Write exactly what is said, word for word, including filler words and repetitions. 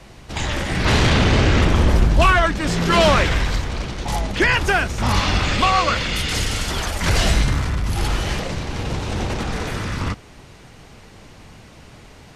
Wire destroyed! Cantus! Mauler!